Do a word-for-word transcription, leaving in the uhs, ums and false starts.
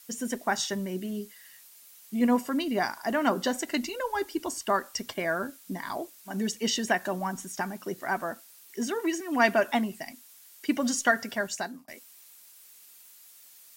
this is a question maybe, you know, for media. I don't know. Jessica, do you know why people start to care now when there's issues that go on systemically forever? Is there a reason why about anything people just start to care suddenly?